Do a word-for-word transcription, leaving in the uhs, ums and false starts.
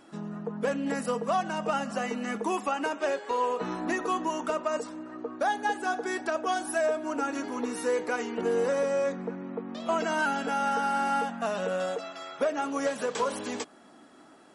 Bennezo gona banza inekufa na pepo. Nikumbuka pasa Beneza pita bonse munali kuniseka inde. Onana Benangu yeze positive